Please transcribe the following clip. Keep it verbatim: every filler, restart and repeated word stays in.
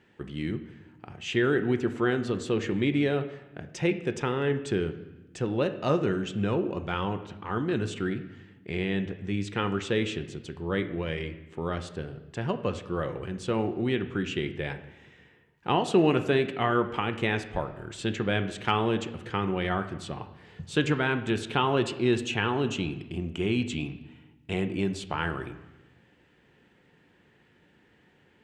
review. Uh, share it with your friends on social media. Uh, take the time to, to let others know about our ministry and these conversations. It's a great way for us to, to help us grow. And so we'd appreciate that. I also want to thank our podcast partners, Central Baptist College of Conway, Arkansas. Central Baptist College is challenging, engaging, and inspiring.